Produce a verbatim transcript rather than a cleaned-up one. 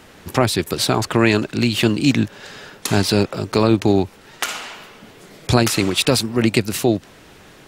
impressive. But South Korean Lee Hyun-il has a, a global placing which doesn't really give the full